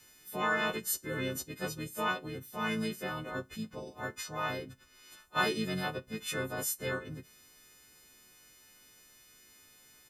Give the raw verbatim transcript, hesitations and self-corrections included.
far-out experience because we thought we had finally found our people, our tribe. I even have a picture of us there in the